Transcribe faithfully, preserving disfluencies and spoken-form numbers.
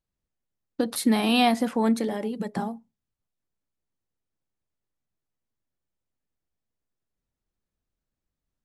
कुछ नहीं, ऐसे फोन चला रही। बताओ।